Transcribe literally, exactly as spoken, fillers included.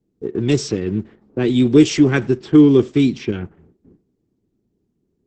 missing that you wish you had the tool or feature